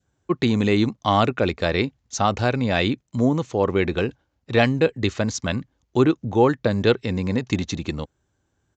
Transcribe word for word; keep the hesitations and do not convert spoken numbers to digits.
ടീമിലെയും ആറ് കളിക്കാരെ സാധാരണയായി മൂന്ന് ഫോർവേഡുകൾ, രണ്ട് ഡിഫെൻസ്മെൻ, ഒരു ഗോൾ ടെൻഡർ എന്നിങ്ങനെ തിരിച്ചിരിക്കുന്നു.